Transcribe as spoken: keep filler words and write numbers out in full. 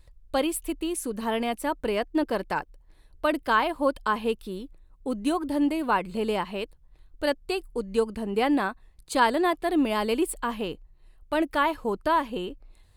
परिस्थिती सुधारण्याचा प्रयत्न करतात, पण काय होत आहे की, उद्योगधंदे वाढलेले आहेत, प्रत्येक उद्योगधंद्यांना चालना तर मिळालेलीच आहे, पण काय होतं आहे.